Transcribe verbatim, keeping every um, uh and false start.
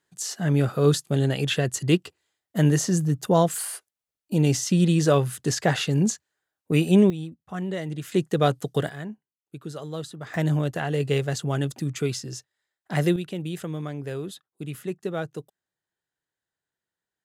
I'm your host, Maulana Irshad Siddiq, and this is the twelfth in a series of discussions wherein we ponder and reflect about the Quran, because Allah subhanahu wa ta'ala gave us one of two choices. Either we can be from among those who reflect about the